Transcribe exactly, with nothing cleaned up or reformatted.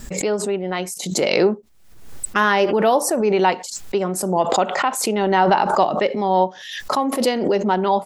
It feels really nice to do. I would also really like to be on some more podcasts, you know, now that I've got a bit more confident with my North